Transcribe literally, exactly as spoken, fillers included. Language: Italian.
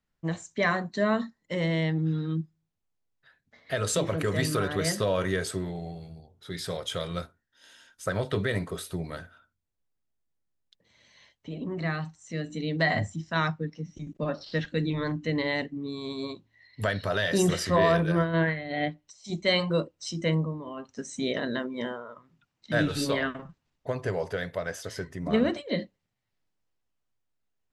una spiaggia ehm, Eh, lo so di perché ho fronte al visto le tue mare. storie su- sui social. Stai molto bene in costume. Ti ringrazio, ti ri- beh, si fa quel che si può, cerco di mantenermi Vai in in palestra, si vede. forma e ci tengo, ci tengo molto, sì, alla mia Eh, lo so. linea. Quante volte vai in palestra a Devo settimana? dire.